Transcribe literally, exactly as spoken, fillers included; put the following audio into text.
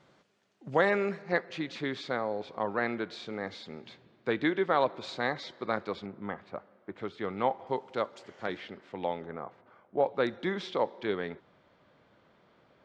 When Hep G two cells are rendered senescent, they do develop a C E S, but that doesn't matter because you're not hooked up to the patient for long enough. What they do stop doing